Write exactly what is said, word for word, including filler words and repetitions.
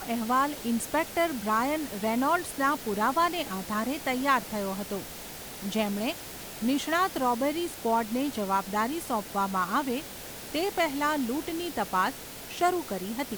અહેવાલ inspector Brian રેનોલ્ડ્સના પુરાવાને આધારે તૈયાર થયો હતો, જેમણે નિષ્ણાત રોબરી સ્ક્વોડને જવાબદારી સોંપવામાં આવે તે પહેલાં લૂંટની તપાસ શરૂ કરી હતી.